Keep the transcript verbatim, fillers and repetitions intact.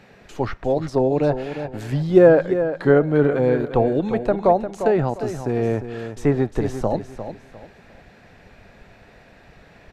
von Sponsoren. Wie gehen wir äh, da um mit dem Ganzen? Ich habe das äh, sehr interessant.